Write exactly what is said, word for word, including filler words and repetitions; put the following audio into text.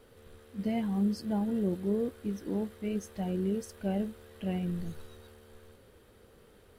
The Houndsdown logo is of a stylish curved triangle.